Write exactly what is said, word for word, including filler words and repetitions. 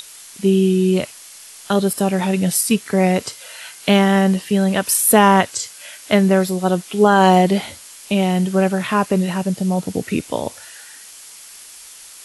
the eldest daughter having a secret and feeling upset, and there was a lot of blood, and whatever happened, it happened to multiple people.